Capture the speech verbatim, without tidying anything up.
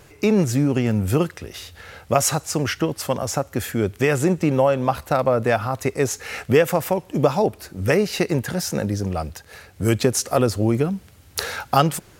in Syrien wirklich? Was hat zum Sturz von Assad geführt? Wer sind die neuen Machthaber der H T S? Wer verfolgt überhaupt welche Interessen in diesem Land? Wird jetzt alles ruhiger? Antwort